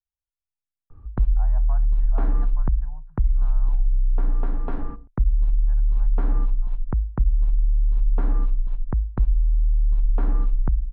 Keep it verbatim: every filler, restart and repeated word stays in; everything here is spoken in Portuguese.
Aí apareceu, aí apareceu outro vilão, que era do Lex Luthor.